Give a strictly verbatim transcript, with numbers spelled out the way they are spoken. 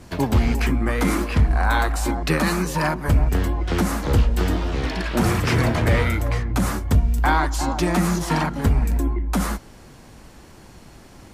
We can make accidents happen. We can make accidents happen.